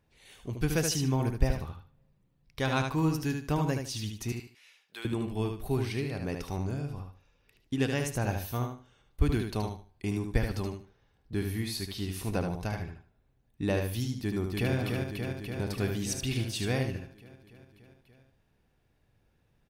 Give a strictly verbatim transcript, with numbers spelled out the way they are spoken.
on peut facilement le perdre, car à cause de tant d'activités, de nombreux projets à mettre en œuvre, il reste à la fin peu de temps et nous perdons de vue ce qui est fondamental, la vie de nos cœurs, notre vie spirituelle.